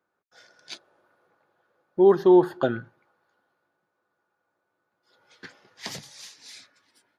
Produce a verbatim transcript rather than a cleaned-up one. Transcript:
Ur twufqem.